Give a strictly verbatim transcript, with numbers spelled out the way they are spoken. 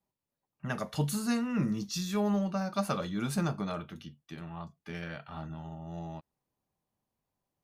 なんか突然日常の穏やかさが許せなくなる時っていうのがあって、あの